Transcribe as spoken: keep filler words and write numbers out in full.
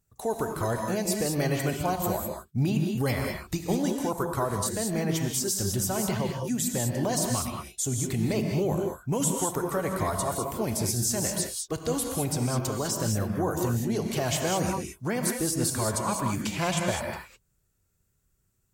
corporate card and spend management platform. Meet Ram, the only corporate card and spend management system designed to help you spend less money so you can make more. Most corporate credit cards offer points as incentives, but those points amount to less than their worth in real cash value. Ram's business cards offer you cash back.